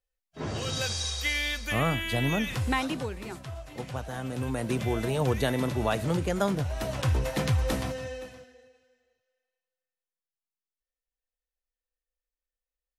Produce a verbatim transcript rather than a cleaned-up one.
हाँ जानीमन मैंडी बोल रही हूँ। वो पता है मैनू मैंडी बोल रही हूँ। और जानीमन को वाइफ नू भी कहंदा हुंदा।